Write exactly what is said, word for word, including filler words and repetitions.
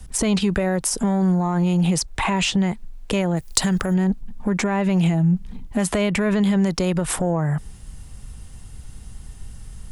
Saint Hubert's own longing, his passionate Gaelic temperament, were driving him as they had driven him the day before.